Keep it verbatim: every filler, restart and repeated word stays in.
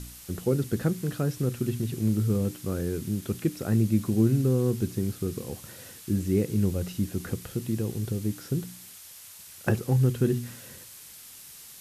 Im Freundesbekanntenkreis natürlich nicht umgehört, weil dort gibt es einige Gründer beziehungsweise auch sehr innovative Köpfe, die da unterwegs sind. Als auch natürlich